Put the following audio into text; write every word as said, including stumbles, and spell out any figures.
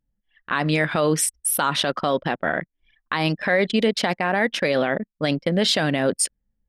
I'm your host, Sasha Culpepper. I encourage you to check out our trailer, linked in the show notes,